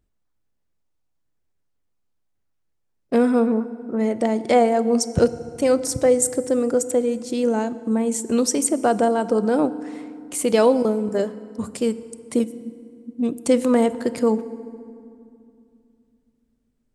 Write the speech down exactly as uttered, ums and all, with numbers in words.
Aham, verdade. É, alguns. Eu, tem outros países que eu também gostaria de ir lá, mas eu não sei se é badalado ou não, que seria a Holanda. Porque teve, teve uma época que eu